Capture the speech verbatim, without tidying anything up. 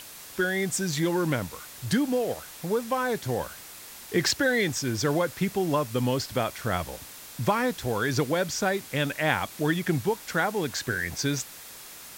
Experiences you'll remember. Do more with Viator. Experiences are what people love the most about travel. Viator is a website and app where you can book travel experiences